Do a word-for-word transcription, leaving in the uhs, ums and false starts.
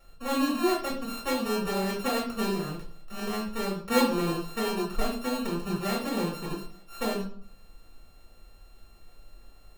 When you hear such a statement, there is a cleanup, and after good news, sending questions and congratulations, say,